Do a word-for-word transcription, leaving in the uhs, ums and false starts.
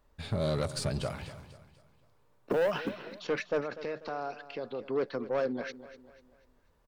Vetë kësa ngjarje. Po, që është e vërteta, kjo do duhet të mbojmë